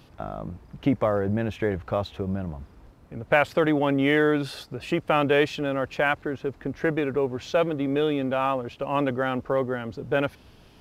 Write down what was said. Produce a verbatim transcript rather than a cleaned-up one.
um, keep our administrative costs to a minimum. In the past thirty-one years, the Sheep Foundation and our chapters have contributed over seventy million dollars to on-the-ground programs that benefit